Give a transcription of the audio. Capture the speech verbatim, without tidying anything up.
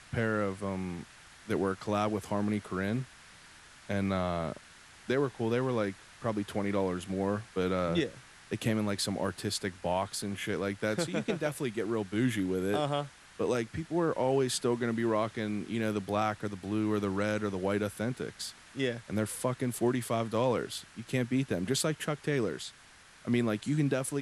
pair of um that were a collab with Harmony Korine, and uh, they were cool. They were like probably twenty dollars more, but uh, yeah, they came in like some artistic box and shit like that. So you can definitely get real bougie with it. Uh huh. But like people are always still gonna be rocking, you know, the black or the blue or the red or the white authentics. Yeah. And they're fucking forty-five dollars. You can't beat them. Just like Chuck Taylors. I mean, like you can definitely